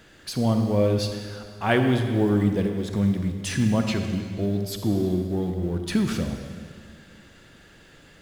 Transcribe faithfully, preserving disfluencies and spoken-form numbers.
Next one was, I was worried that it was going to be too much of the old school World War Two film.